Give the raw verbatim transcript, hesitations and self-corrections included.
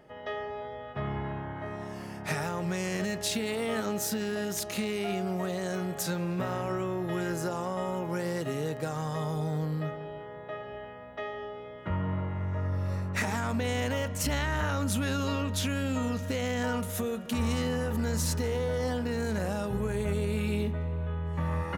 How many chances came when tomorrow was already gone? How many times will truth and forgiveness stand in our way?